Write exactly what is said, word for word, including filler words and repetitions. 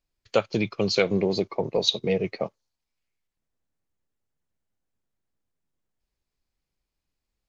Ich dachte, die Konservendose kommt aus Amerika.